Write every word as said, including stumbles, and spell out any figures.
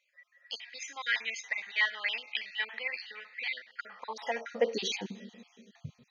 El mismo año es premiado en el Younger European Composer Competition.